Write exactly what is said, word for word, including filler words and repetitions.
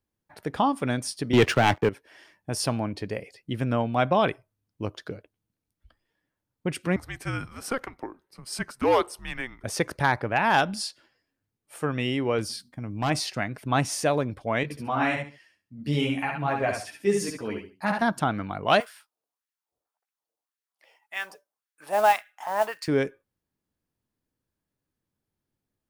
the confidence to be attractive as someone to date, even though my body looked good. Which brings me to the second part. So six dots, meaning a six pack of abs, for me was kind of my strength, my selling point, my being at my best physically at that time in my life. And then I added to it